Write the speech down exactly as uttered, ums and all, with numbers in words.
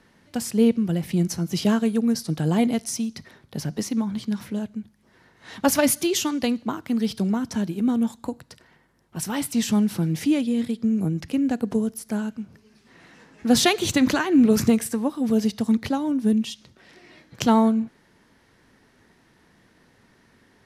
das Leben, weil er vierundzwanzig Jahre jung ist und allein erzieht. Deshalb ist ihm auch nicht nach Flirten. Was weiß die schon, denkt Mark in Richtung Martha, die immer noch guckt. Was weiß die schon von Vierjährigen und Kindergeburtstagen? Und was schenke ich dem Kleinen bloß nächste Woche, wo er sich doch einen Clown wünscht? Clown.